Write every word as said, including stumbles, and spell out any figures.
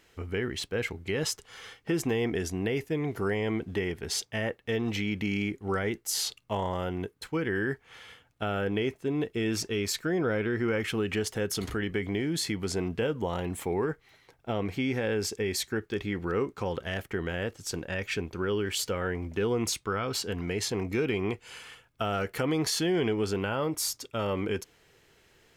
a very special guest. His name is Nathan Graham Davis at N G D Writes on Twitter. Uh, Nathan is a screenwriter who actually just had some pretty big news he was in deadline for. Um, he has a script that he wrote called Aftermath. It's an action thriller starring Dylan Sprouse and Mason Gooding. Uh, coming soon, it was announced. Um, it's